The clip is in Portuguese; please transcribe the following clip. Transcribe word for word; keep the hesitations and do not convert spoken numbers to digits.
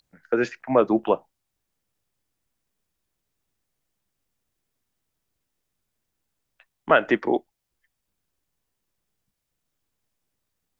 Fazes tipo uma dupla. Mano, tipo,